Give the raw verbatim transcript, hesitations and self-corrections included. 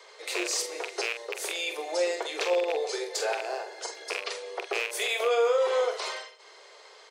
Kiss me, fever when you hold me tight. Fever.